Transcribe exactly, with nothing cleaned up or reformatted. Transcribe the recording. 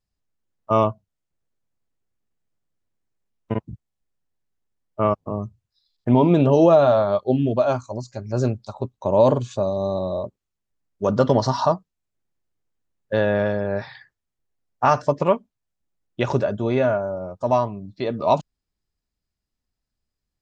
اه. مم. اه اه. المهم ان هو امه بقى خلاص كانت لازم تاخد قرار، فودته مصحة. آه. قعد فترة ياخد ادوية. طبعا في